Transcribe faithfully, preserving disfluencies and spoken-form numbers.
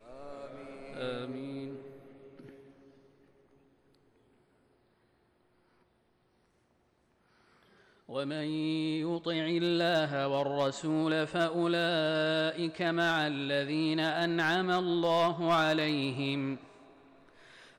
آمين. ومن يطع الله والرسول فأولئك مع الذين أنعم الله عليهم